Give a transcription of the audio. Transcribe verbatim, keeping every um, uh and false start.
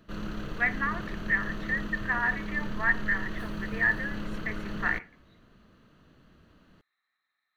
When mounting branches, the priority of one branch over the other is specified.